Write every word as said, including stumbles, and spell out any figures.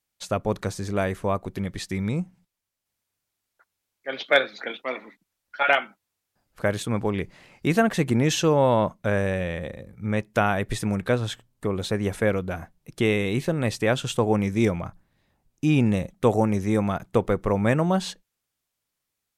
στα podcast της Life ο Άκου την Επιστήμη. Καλησπέρα σας, καλησπέρα σας. Χαρά μου. Ευχαριστούμε πολύ. Ήθελα να ξεκινήσω ε, με τα επιστημονικά σας κιόλας ενδιαφέροντα και ήθελα να εστιάσω στο γονιδίωμα. Είναι το γονιδίωμα το πεπρωμένο μας